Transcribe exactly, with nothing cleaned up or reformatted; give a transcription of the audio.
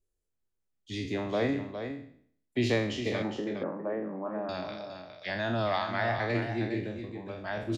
جي تي اونلاين. في شان ممكن نبدا اونلاين، وانا يعني انا معايا حاجات كتير جدا في الاونلاين، معايا فلوس